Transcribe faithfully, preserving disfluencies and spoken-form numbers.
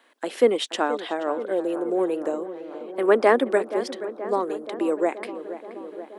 I finished Childe Harold early in the morning, though, and went down to breakfast, longing to be a wreck.